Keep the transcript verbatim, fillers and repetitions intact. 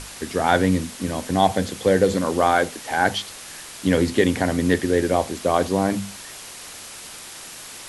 they're driving, and you know, if an offensive player doesn't arrive detached, you know, he's getting kind of manipulated off his dodge line.